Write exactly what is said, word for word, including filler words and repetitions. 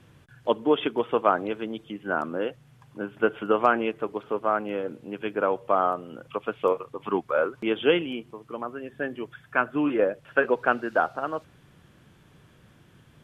Odbyło się głosowanie, wyniki znamy. Zdecydowanie to głosowanie wygrał pan profesor Wróbel. Jeżeli to zgromadzenie sędziów wskazuje swego kandydata, no